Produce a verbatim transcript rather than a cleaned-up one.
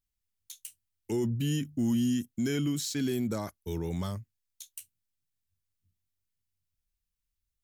Obi unyi n'elu silinda oroma.